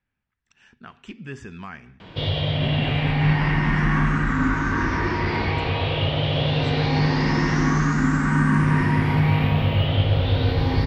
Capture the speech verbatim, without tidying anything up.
Now, keep this in mind.